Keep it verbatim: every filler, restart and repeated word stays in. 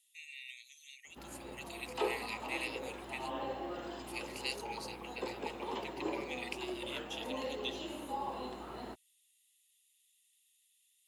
مراته فورت قالت لها اعملي لي عمل وكده. فقالت لها خلاص اعمل لك عمل وتكتب العمل. قالت لها يعني مش عارفين نحدد.